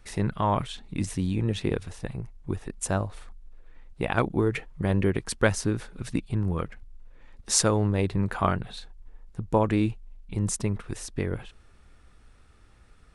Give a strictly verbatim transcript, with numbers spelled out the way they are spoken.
Within art is the unity of a thing with itself, the outward rendered expressive of the inward, the soul made incarnate, the body instinct with spirit.